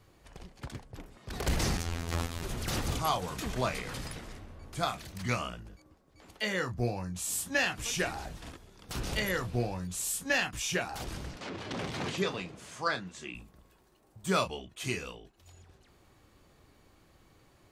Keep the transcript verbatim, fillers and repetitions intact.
Power player. Top gun. Airborne snapshot. Airborne snapshot. Killing frenzy. Double kill.